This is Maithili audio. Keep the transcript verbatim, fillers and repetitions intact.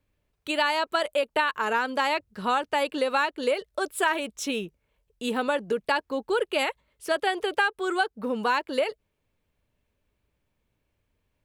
किराया पर एकटा आरामदायक घर ताकि लेबाक लेल उत्साहित छी, ई हमर दूटा कुकुरकेँ स्वतंत्रतापूर्वक घुमबाक लेल।